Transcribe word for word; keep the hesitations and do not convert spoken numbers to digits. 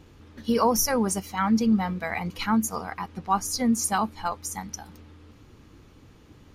He also was a founding member and counselor at the Boston Self-Help Center.